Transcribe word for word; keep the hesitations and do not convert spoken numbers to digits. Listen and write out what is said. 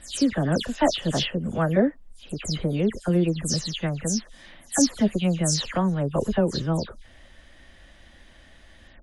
She's gone out to fetch it, I shouldn't wonder, he continued, alluding to Missus Jenkins, and sniffing again strongly, but without result.